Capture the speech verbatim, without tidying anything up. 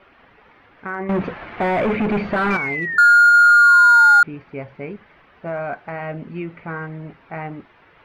And uh, if you decide G C S E, so um, you can um,